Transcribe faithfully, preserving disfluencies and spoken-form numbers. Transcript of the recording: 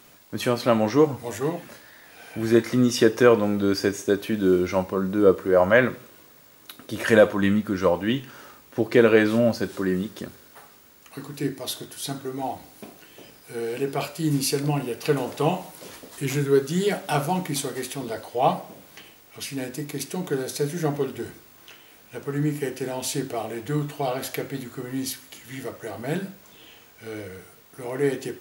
Monsieur Asselin, bonjour. Bonjour. Vous êtes l'initiateur donc de cette statue de Jean-Paul deux à Pleuhermel qui crée la polémique aujourd'hui. Pour quelle raison cette polémique? Écoutez, parce que tout simplement, euh, elle est partie initialement il y a très longtemps, et je dois dire, avant qu'il soit question de la croix, lorsqu'il n'a été question que de la statue Jean-Paul deux. La polémique a été lancée par les deux ou trois rescapés du communisme qui vivent à Pleuhermel. Euh, le relais a été